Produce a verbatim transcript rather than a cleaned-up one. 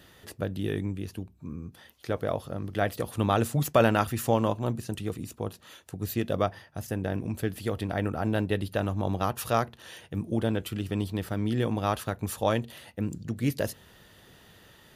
Bei dir irgendwie ist du, ich glaube ja auch, ähm, begleitest ja auch normale Fußballer nach wie vor noch, ne? Bist natürlich auf E-Sports fokussiert, aber hast in deinem Umfeld sicher auch den einen oder anderen, der dich da nochmal um Rat fragt. Ähm, oder natürlich, wenn ich eine Familie um Rat frage, einen Freund. Ähm, du gehst als